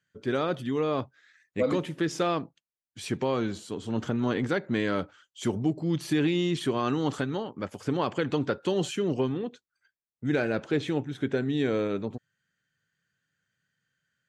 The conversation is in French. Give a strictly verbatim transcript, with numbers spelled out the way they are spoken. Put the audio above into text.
Tu es là, tu dis, oh là. Et ouais, quand mais... tu fais ça, je sais pas son entraînement exact, mais euh, sur beaucoup de séries, sur un long entraînement, bah forcément, après, le temps que ta tension remonte, vu la, la pression en plus que tu as mis euh, dans ton